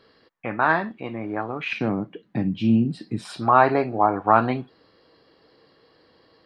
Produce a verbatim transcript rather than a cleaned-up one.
A man in a yellow shirt and jeans is smiling while running